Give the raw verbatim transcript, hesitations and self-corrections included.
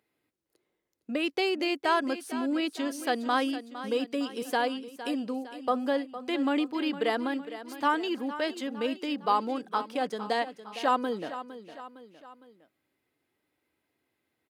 मेईतेई दे धार्मक समूहें च सनमाही, मेईतेई ईसाई, हिंदू, पंघल ते मणिपुरी ब्रैह्‌मन, स्थानी रूपै च मेईतेई बामोन आखेआ जंदा ऐ, शामल न।